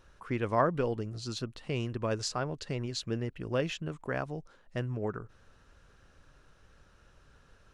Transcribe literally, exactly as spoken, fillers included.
Concrete of our buildings is obtained by the simultaneous manipulation of gravel and mortar.